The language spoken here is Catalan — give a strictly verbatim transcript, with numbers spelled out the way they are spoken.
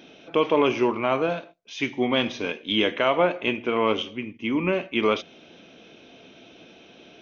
Tota la jornada s'hi comença i acaba entre les vint-i-una i les